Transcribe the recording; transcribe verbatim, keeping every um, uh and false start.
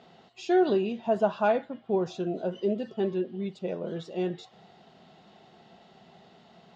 Shirley has a high proportion of independent retailers and